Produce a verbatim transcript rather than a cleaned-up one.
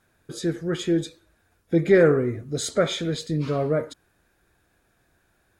Richard Viguerie, the specialist in directing.